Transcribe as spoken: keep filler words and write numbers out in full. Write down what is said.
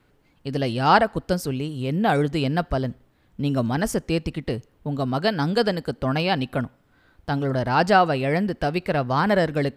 இதில் யாரை குத்தம் சொல்லி என்ன அழுது என்ன பலன்? நீங்கள் மனசை தேத்திக்கிட்டு உங்கள் மகன் அங்கதனுக்கு துணையாக நிற்கணும். தங்களோட ராஜாவை இழந்து தவிக்கிற வானரர்களுக்கு